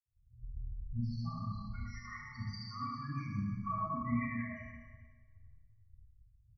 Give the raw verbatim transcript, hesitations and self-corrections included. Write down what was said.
Response attracts its attention from the reader.